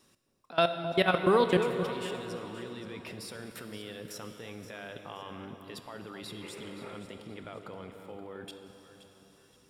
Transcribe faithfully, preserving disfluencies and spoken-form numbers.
Uh, yeah, rural gentrification is a really big concern for me, and it's something that um, is part of the research theme I'm thinking about going forward.